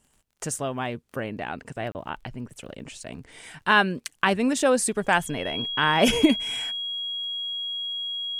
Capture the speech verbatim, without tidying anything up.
to slow my brain down because I have a lot. I think that's really interesting. Um, I think the show is super fascinating. I